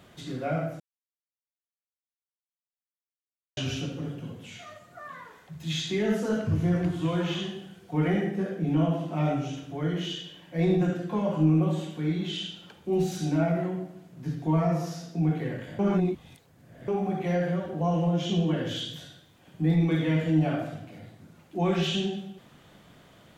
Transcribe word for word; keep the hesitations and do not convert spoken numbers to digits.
sociedade justa para todos. Tristeza por vermos hoje, quarenta e nove anos depois, ainda decorre no nosso país um cenário de quase uma guerra. Não uma guerra lá longe no leste, nem uma guerra em África. Hoje,